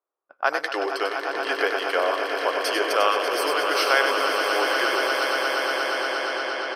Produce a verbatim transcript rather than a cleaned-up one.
Anekdote lebendiger, montierter Personenbeschreibung und Gelobt.